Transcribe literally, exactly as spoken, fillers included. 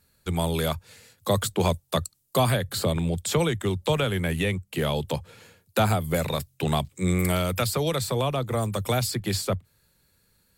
mallia kaksituhattakahdeksan, mutta se oli kyllä todellinen jenkkiauto tähän verrattuna. Mm, tässä uudessa Lada Granta Classicissa